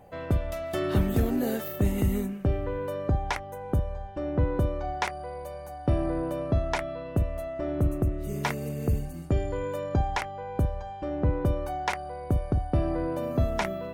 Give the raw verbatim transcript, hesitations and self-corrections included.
I'm your nothing.